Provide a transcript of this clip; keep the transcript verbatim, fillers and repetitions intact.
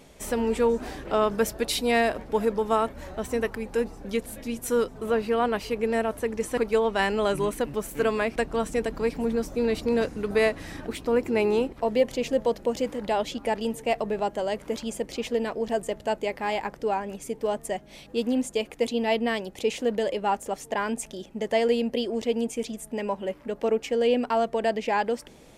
Se můžou bezpečně pohybovat. Vlastně takový to dětství, co zažila naše generace, kdy se chodilo ven, lezlo se po stromech, tak vlastně takových možností v dnešní době už tolik není. Obě přišli podpořit další karlínské obyvatele, kteří se přišli na úřad zeptat, jaká je aktuální situace. Jedním z těch, kteří na jednání přišli, byl i Václav Stránský. Detaily jim prý úředníci říct nemohli. Doporučili jim ale podat žádost